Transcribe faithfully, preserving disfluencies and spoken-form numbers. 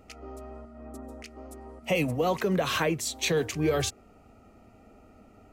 Hey, welcome to Heights Church. We are